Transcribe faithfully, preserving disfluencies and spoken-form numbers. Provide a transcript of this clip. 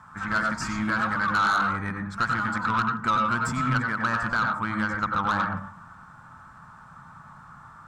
As you guys can see, you guys are getting annihilated, and especially if it's a good, good, good team, you guys get landed down before you guys get up the ramp.